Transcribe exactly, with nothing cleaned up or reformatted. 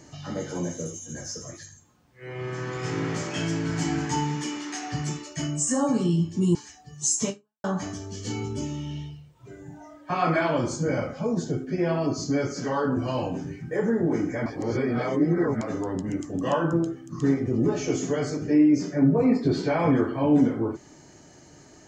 I'm a connector, and that's the right. Zoe means stay well. Hi, I'm Alan Smith, host of P. Alan Smith's Garden Home. Every week, I let you know you're how to grow a beautiful garden, create delicious recipes, and ways to style your home that were